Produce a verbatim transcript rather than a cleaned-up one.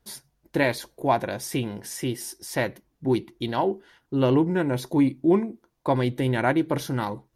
tres, quatre, cinc, sis, set, vuit i nou, l'alumne n'escull un com a itinerari personal.